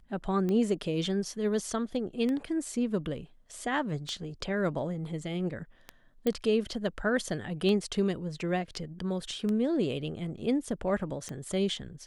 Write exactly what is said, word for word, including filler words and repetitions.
Upon these occasions there was something inconceivably, savagely terrible in his anger, that gave to the person against whom it was directed the most humiliating and insupportable sensations.